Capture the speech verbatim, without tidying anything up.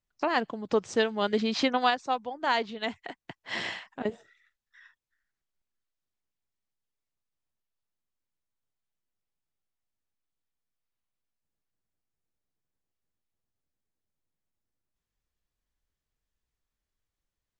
Claro, como todo ser humano, a gente não é só bondade, né? Mas-